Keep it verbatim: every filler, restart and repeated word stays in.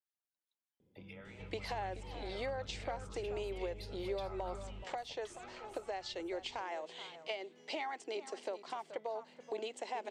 Because you're trusting me with your most precious possession, your child. And parents need to feel comfortable. We need to have